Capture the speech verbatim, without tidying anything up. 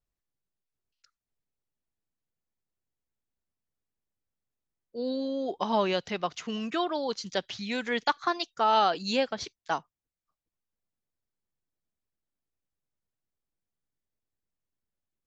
오, 아, 야, 대박. 종교로 진짜 비유를 딱 하니까 이해가 쉽다.